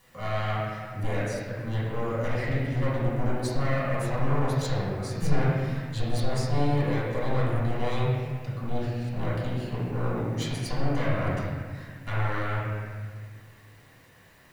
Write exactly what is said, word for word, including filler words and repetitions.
věc, takový jako rychlý výhled do budoucna formou rozstřelu. A sice, že my jsme si tady nadhodili takových nějakých šest sedm témat. A